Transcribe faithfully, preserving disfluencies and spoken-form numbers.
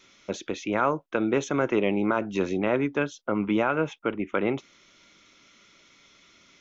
especial també s'emeteren imatges inèdites enviades per diferents